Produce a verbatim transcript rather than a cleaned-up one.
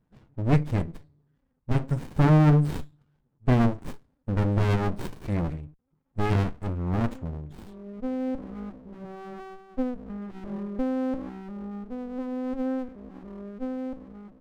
wicked, but the thorns built the Lord's fury. They are immortals.